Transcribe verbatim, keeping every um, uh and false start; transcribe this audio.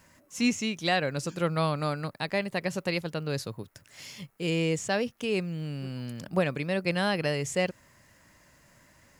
Sí, sí, claro, nosotros no, no, no, acá en esta casa estaría faltando eso justo. Eh, ¿sabes qué? Mm, bueno, primero que nada agradecer